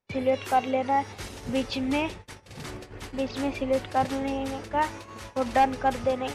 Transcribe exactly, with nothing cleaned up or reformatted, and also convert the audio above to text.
select कर लेना है, बीच में बीच में सिलेक्ट कर लेने का और डन कर देने